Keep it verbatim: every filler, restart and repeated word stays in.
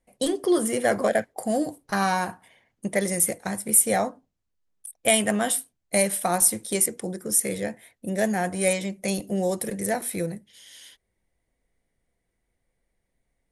Inclusive, agora com a inteligência artificial, é ainda mais é, fácil que esse público seja enganado. E aí a gente tem um outro desafio, né?